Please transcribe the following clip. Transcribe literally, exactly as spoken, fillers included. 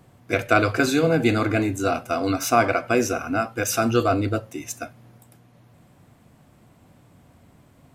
Per tale occasione viene organizzata una sagra paesana per San Giovanni Battista.